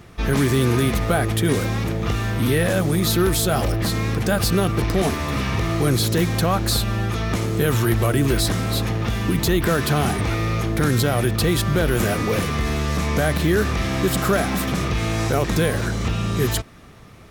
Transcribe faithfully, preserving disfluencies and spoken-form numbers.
Everything leads back to it. Yeah, we serve salads, but that's not the point. When steak talks, everybody listens. We take our time. Turns out it tastes better that way. Back here, it's Kraft. Out there, it's